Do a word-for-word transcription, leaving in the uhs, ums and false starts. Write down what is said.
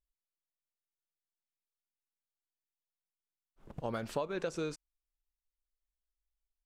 Oh, mein Vorbild, das ist